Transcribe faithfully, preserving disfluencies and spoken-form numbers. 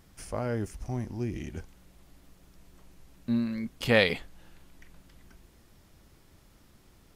five-point lead. Okay.